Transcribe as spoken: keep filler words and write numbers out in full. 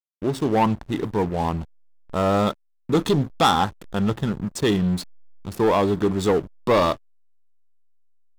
Water one, Peterborough one. Uh, looking back and looking at the teams, I thought that was a good result, but